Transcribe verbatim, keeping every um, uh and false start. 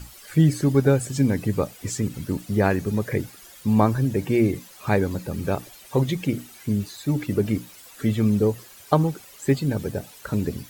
ꯐꯤ ꯁꯨꯕꯗ ꯁꯤꯖꯤꯟꯅꯈꯤꯕ ꯏꯁꯤꯡ ꯑꯗꯨ ꯌꯥꯔꯤꯕꯃꯈꯩ ꯃꯥꯡꯍꯟꯗꯒꯦ ꯍꯥꯏꯕ ꯃꯇꯝꯗ ꯍꯧꯖꯤꯛꯀꯤ ꯐꯤ ꯁꯨꯈꯤꯕꯒꯤ ꯐꯤꯖꯨꯝꯗꯣ ꯑꯃꯨꯛ ꯁꯤꯖꯤꯟꯅꯕꯗ ꯈꯪꯒꯅꯤ꯫